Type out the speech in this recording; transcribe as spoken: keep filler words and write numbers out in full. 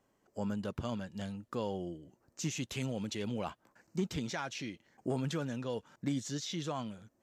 我们的朋友们能够继续听我们节目啦，你挺下去，我们就能够理直气壮